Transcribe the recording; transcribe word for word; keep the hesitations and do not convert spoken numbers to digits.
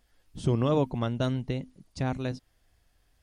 Su nuevo comandante, Charles